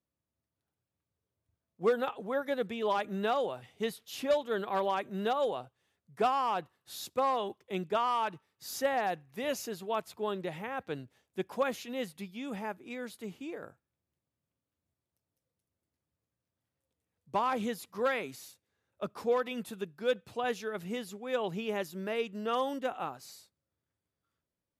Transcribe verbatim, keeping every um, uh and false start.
We're not, we're going to be like Noah. His children are like Noah. God spoke and God said, this is what's going to happen. The question is, do you have ears to hear? By His grace, according to the good pleasure of His will, He has made known to us